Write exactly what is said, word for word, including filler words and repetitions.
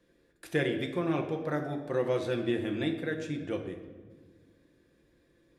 který vykonal popravu provazem během nejkratší doby.